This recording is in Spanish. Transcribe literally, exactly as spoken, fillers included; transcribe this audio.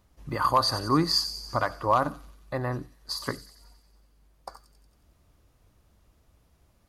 Viajó a San Luis para actuar en el St.